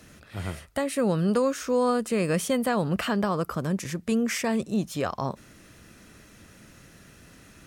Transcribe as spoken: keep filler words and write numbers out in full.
但是我们都说这个现在我们看到的可能只是冰山一角。